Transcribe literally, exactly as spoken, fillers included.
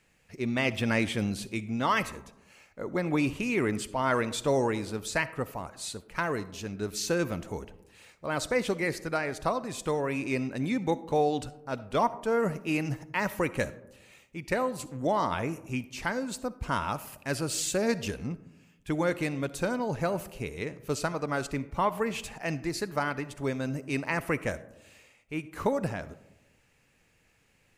imaginations ignited when we hear inspiring stories of sacrifice, of courage and of servanthood. Well, our special guest today has told his story in a new book called A Doctor in Africa. He tells why he chose the path as a surgeon to work in maternal health care for some of the most impoverished and disadvantaged women in Africa. He could have